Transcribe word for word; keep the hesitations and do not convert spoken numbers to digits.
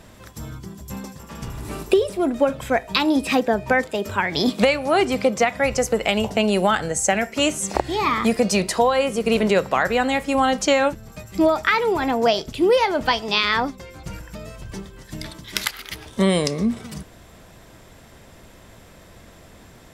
These would work for any type of birthday party. They would. You could decorate just with anything you want in the centerpiece. Yeah. You could do toys. You could even do a Barbie on there if you wanted to. Well, I don't want to wait. Can we have a bite now? Mmm.